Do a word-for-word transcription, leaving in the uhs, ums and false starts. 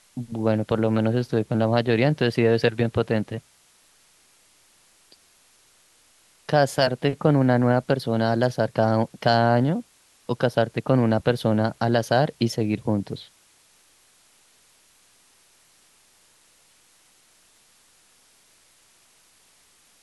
Bueno, por lo menos estoy con la mayoría, entonces sí debe ser bien potente. ¿Casarte con una nueva persona al azar cada, cada año o casarte con una persona al azar y seguir juntos?